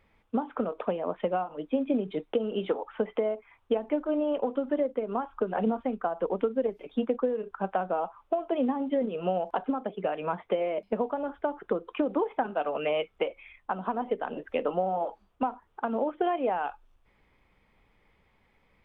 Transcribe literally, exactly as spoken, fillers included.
マスクの問い合わせがいちにちにじゅっけん以上、そして薬局に訪れてマスクありませんかと訪れて聞いてくれる方が本当に何十人も集まった日がありまして、で他のスタッフと今日どうしたんだろうねってあの話してたんですけども、まあ、あのオーストラリア